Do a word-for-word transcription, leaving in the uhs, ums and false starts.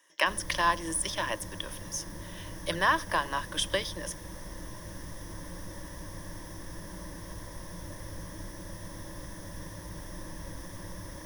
Ganz klar dieses Sicherheitsbedürfnis. Im Nachgang nach Gesprächen ist